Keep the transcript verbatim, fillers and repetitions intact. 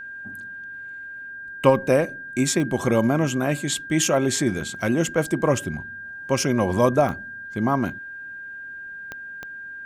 τότε είσαι υποχρεωμένος να έχεις πίσω αλυσίδες. Αλλιώς πέφτει πρόστιμο. Πόσο είναι, ογδόντα, θυμάμαι.